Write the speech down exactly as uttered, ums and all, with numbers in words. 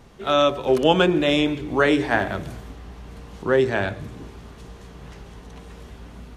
of a woman named Rahab. Rahab.